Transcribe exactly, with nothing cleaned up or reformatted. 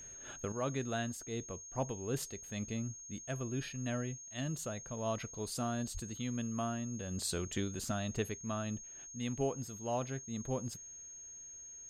The rugged landscape of probabilistic thinking, the evolutionary and psychological sides to the human mind, and so too the scientific mind, the importance of logic, the importance of